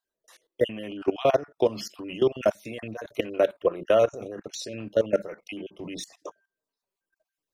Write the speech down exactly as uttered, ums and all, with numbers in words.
En el lugar construyó una hacienda que en la actualidad representa un atractivo turístico.